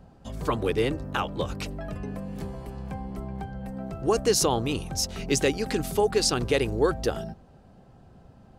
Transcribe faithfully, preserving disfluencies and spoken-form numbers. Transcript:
from within Outlook. What this all means is that you can focus on getting work done